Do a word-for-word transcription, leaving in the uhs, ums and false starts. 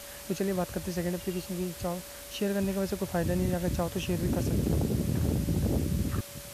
तो चलिए बात करते हैं सेकंड एप्लीकेशन की। चाहो शेयर करने का वैसे कोई फ़ायदा नहीं है, अगर चाहो तो शेयर भी कर सकते हो।